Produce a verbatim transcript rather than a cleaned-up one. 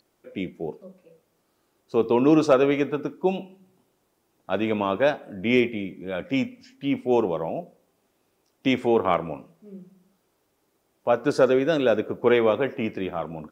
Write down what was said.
D four. So தொண்ணூறு சதவிகிதத்துக்கும் அதிகமாக DID D D four வரும், டி ஃபோர் ஹார்மோன். பத்து சதவீதம் இல்லை அதுக்கு குறைவாக டி த்ரீ ஹார்மோன்.